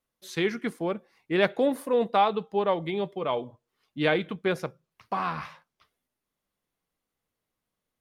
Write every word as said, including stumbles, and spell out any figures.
seja o que for, ele é confrontado por alguém ou por algo. E aí tu pensa, pá,